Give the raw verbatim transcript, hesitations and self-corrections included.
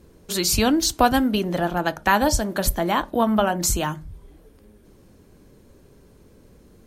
Les exposicions poden vindre redactades en castellà o en valencià.